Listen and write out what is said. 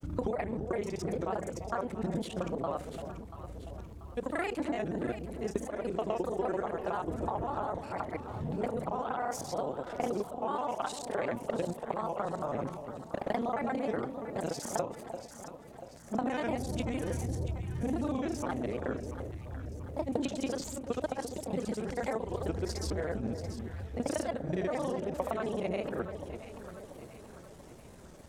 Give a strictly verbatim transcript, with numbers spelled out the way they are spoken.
who embraces God's unconditional love. The great commandment is to pray the Lord our God with all our heart, and with all our soul, and with all our strength, and with all our mind, and love our neighbor as self. The man is Jesus, and who is my neighbor? And Jesus blessed in his parable to the Samaritans, instead of merely defining a neighbor.